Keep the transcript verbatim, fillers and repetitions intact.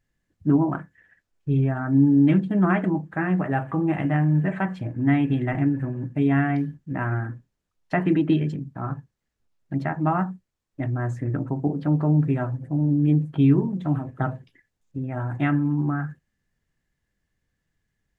đúng không ạ? Thì à, nếu như nói thì một cái gọi là công nghệ đang rất phát triển nay thì là em dùng a i là ChatGPT ấy chị, đó, con chatbot để mà sử dụng phục vụ trong công việc, trong nghiên cứu, trong học tập. Thì à, em à,